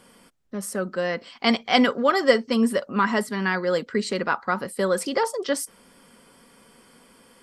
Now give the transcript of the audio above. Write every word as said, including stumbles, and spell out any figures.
That's so good. And and one of the things that my husband and I really appreciate about Prophet Phil is he doesn't just